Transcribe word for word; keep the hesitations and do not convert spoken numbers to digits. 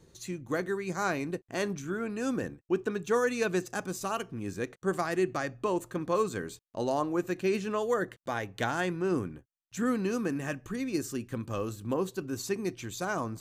to Gregory Hinde and Drew Newman, with the majority of its episodic music provided by both composers, along with occasional work by Guy Moon. Drew Newman had previously composed most of the signature sounds